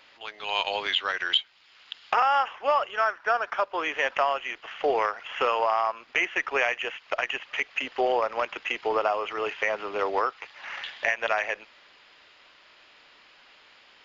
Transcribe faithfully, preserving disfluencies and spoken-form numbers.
all these writers? Uh, well, you know, I've done a couple of these anthologies before, so um, basically I just I just picked people and went to people that I was really fans of their work, and that I had